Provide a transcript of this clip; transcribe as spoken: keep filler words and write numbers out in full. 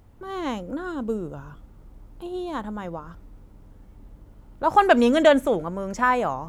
แม่งน่าเบื่อไอ้เหี้ยทำไมวะแล้วคนแบบนี้เงินเดือนสูงอะมึงใช่หรอ